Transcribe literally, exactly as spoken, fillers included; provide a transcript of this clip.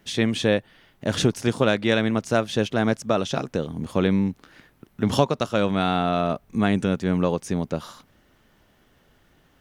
אנשים שאיכשהו הצליחו להגיע למין מצב שיש להם אצבע על השלטר. הם יכולים למחוק אותך היום מה... מהאינטרנט אם הם לא רוצים אותך.